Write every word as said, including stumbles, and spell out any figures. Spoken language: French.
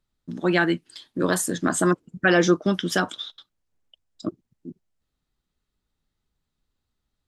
Regardez. Le reste, je, ça m'intéresse pas, la Joconde, tout ça.